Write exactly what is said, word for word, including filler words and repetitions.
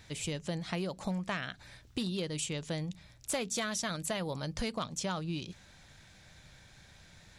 的学分，还有空大毕业的学分，再加上在我们推广教育